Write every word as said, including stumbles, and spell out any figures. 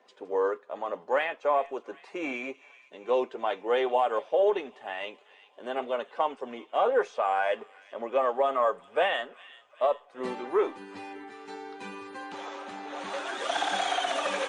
to work, I'm going to branch off with the T and go to my gray water holding tank, and then I'm going to come from the other side and we're going to run our vent up through the roof.